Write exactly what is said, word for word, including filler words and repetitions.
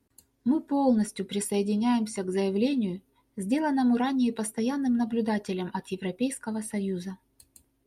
Мы полностью присоединяемся к заявлению, сделанному ранее Постоянным наблюдателем от Европейского союза.